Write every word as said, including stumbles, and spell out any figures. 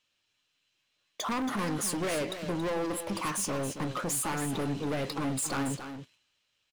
Tom Hanks read the role of Picasso and Chris Sarandon read Einstein.